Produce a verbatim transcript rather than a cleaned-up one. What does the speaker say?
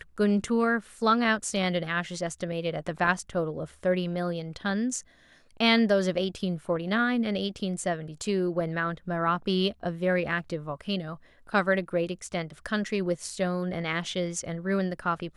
Guntur flung out sand and ashes estimated at the vast total of thirty million tons, and those of eighteen forty-nine and eighteen seventy-two, when Mount Merapi, a very active volcano, covered a great extent of country with stone and ashes and ruined the coffee